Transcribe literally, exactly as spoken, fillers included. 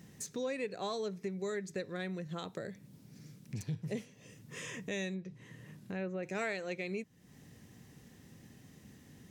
exploited all of the words that rhyme with Hopper. And I was like, all right, like I need